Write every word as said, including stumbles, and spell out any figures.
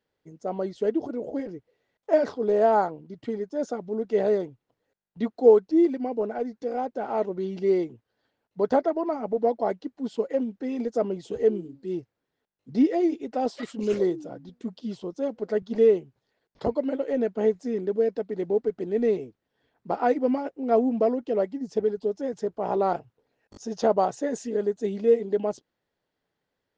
tsamaiso ya dikgwedi-kgwedi e hlolehang, dithwele tse sa bolokeheng, dikoti le mabone a diterata a robehileng. Bothata bona bo bakwa ke puso e mpe le tsamaiso e mpe. D A e tla susumelletsa ditokiso tse potlakileng, tlhokomelo e nepahetseng le boetapele bo pepeneneng. Baahi ba Mangaung ba lokelwa ke ditshebeletso tse tshepahalang, setjhaba se sireletsehileng le mas